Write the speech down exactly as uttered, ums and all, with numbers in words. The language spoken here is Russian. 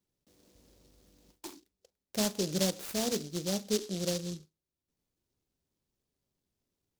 как играть в шарик девятый уровень.